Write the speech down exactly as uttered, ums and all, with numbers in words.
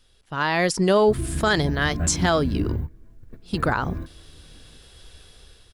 Fire's no funnin', I tell you, he growled.